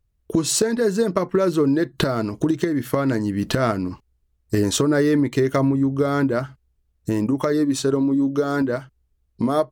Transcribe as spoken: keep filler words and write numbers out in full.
Ku ssente z'empapula zonna ettaano kuliko ebifaananyi bitaano. Ensona y'emikeeka mu Uganda, enduuka y'ebisero mu Uganda, maapu